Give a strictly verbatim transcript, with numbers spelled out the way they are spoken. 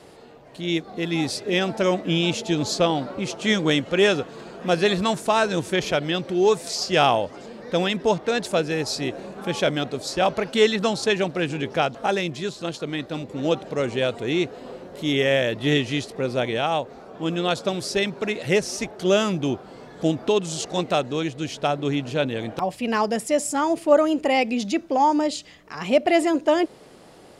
que eles entram em extinção, extinguem a empresa, mas eles não fazem o fechamento oficial. Então é importante fazer esse fechamento oficial para que eles não sejam prejudicados. Além disso, nós também estamos com outro projeto aí, que é de registro empresarial, onde nós estamos sempre reciclando com todos os contadores do estado do Rio de Janeiro. Então, ao final da sessão, foram entregues diplomas a representantes